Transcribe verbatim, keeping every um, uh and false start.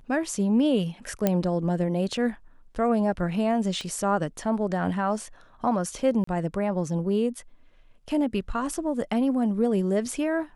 "Mercy me!" exclaimed Old Mother Nature, throwing up her hands as she saw the tumble-down house almost hidden by the brambles and weeds. "Can it be possible that anyone really lives here?"